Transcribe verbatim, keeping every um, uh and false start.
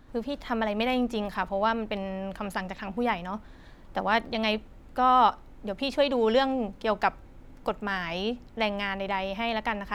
คือพี่ทำอะไรไม่ได้จริงๆค่ะเพราะว่ามันเป็นคำสั่งจากทางผู้ใหญ่เนาะแต่ว่ายังไงก็เดี๋ยวพี่ช่วยดูเรื่องเกี่ยวกับกฎหมายแรงงานใดๆให้แล้วกันนะคะ